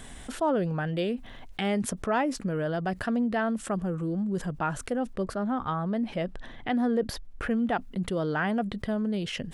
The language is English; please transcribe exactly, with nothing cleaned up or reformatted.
the following Monday, Anne surprised Marilla by coming down from her room with her basket of books on her arm and hip and her lips primmed up into a line of determination.